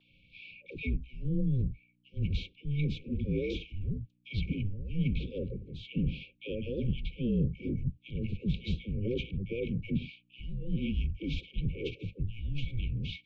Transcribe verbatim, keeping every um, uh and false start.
I think Paul had experience over the last year has made really confident. So um, I'll let you tell um, you know, the folks listening and watching about it, but you really, this study pastor for years and years.